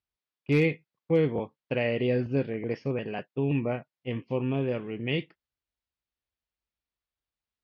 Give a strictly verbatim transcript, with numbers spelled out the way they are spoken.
¿Qué juego traerías de regreso de la tumba en forma de remake?